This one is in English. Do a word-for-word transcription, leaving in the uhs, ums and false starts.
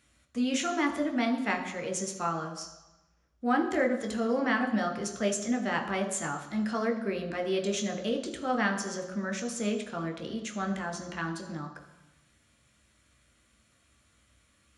The usual method of manufacture is as follows. One third of the total amount of milk is placed in a vat by itself and colored green by the addition of eight to twelve ounces of commercial sage color to each one thousand pounds of milk.